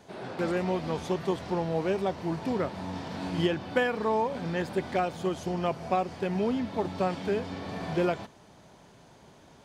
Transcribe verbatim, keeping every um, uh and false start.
Debemos nosotros promover la cultura y el perro en este caso es una parte muy importante de la cultura.